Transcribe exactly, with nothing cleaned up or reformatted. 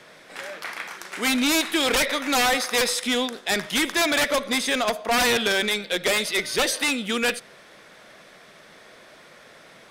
We need to recognize their skill and give them recognition of prior learning against existing units.